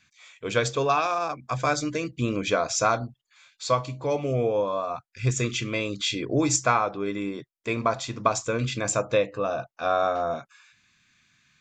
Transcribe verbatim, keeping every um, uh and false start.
Eu já estou lá há faz um tempinho já, sabe? Só que como ah, recentemente o Estado ele tem batido bastante nessa tecla ah,